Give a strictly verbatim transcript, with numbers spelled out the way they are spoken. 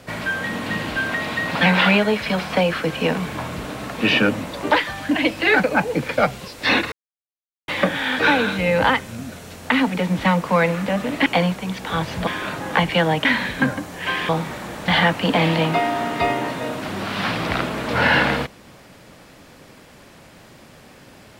I really feel safe with you. You should. I do. I do. I, I hope it doesn't sound corny, does it? Anything's possible. I feel like a happy ending.